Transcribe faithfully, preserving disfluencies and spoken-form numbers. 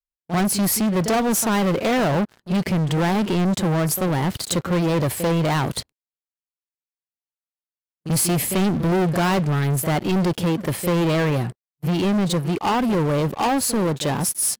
Once you see the double-sided arrow, you can drag in towards the left to create a fade out. You see faint blue guidelines that indicate the fade area. The image of the audio wave also adjusts,